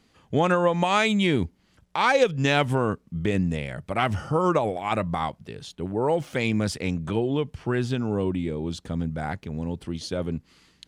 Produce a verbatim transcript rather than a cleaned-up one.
Want to remind you, I have never been there, but I've heard a lot about this. The world-famous Angola Prison Rodeo is coming back in one oh three point seven